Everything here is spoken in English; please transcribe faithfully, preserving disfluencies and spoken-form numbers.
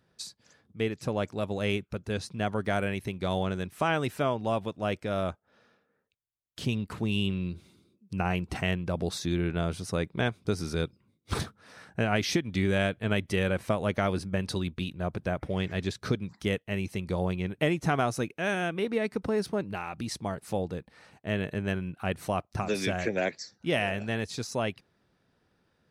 made it to like level eight, but just never got anything going. And then finally fell in love with like a king, queen, nine, ten double suited. And I was just like, man, this is it. And I shouldn't do that. And I did. I felt like I was mentally beaten up at that point. I just couldn't get anything going. And anytime I was like, uh, maybe I could play this one. Nah, be smart, fold it. And and then I'd flop top then set. Connect. Yeah, yeah. And then it's just like,